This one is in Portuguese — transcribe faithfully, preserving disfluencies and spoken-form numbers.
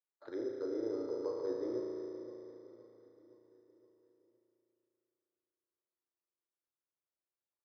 trinta ali, uma coisinha.